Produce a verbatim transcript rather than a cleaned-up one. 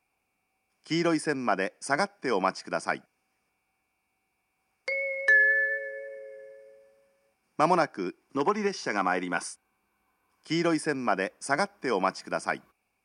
黄色い線まで下がってお待ちください。まもなく上り列車が参ります。黄色い線まで下がってお待ちください。